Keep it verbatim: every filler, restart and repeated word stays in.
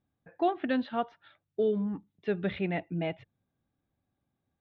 confidence had om te beginnen met